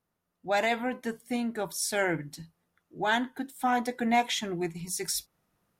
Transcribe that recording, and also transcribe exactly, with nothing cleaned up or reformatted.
Whatever the thing observed, one could find a connection with his experience.